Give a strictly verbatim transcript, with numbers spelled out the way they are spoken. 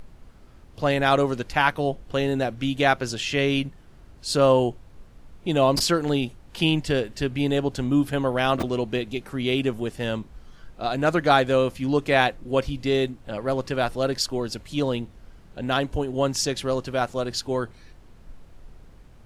playing out over the tackle, playing in that B gap as a shade. So, you know, I'm certainly keen to, to being able to move him around a little bit, get creative with him. Uh, another guy, though, if you look at what he did, uh, relative athletic score is appealing, a nine point one six relative athletic score.